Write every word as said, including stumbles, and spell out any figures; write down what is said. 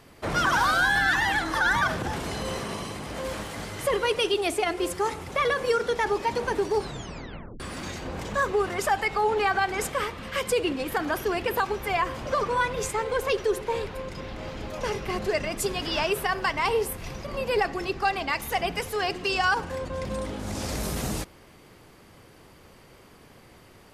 Zerbait egin ezean, bizkor. Talo bihurtuta bukatuko dugu. Agur esateko unea da, neska. Atsegina izan da zuek ezagutzea. Gogoan izango zaituzte. Barkatu erretxinegia izan banaiz. Nire lagunik onenak zarete zuek biok.